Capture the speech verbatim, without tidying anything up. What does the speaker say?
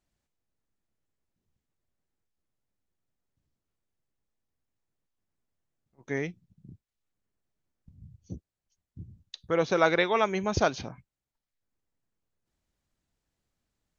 Ok. Pero se le agrego la misma salsa.